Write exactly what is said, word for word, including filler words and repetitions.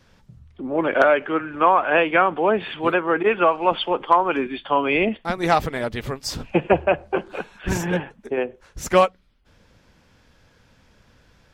Good morning. Uh, good night. How you going, boys? Whatever it is, I've lost what time it is this time of year. Only half an hour difference. Yeah. Scott?